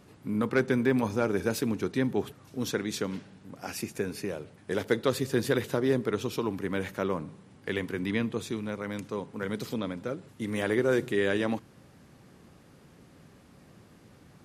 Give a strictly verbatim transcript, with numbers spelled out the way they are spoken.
No pretendemos dar desde hace mucho tiempo un servicio asistencial. El aspecto asistencial está bien, pero eso es solo un primer escalón. El emprendimiento ha sido un elemento, un elemento fundamental y me alegra de que hayamos